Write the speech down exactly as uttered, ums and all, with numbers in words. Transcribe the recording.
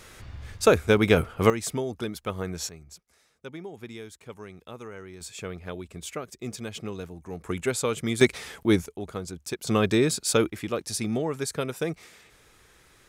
So, there we go, a very small glimpse behind the scenes. There'll be more videos covering other areas showing how we construct international level Grand Prix dressage music with all kinds of tips and ideas. So if you'd like to see more of this kind of thing,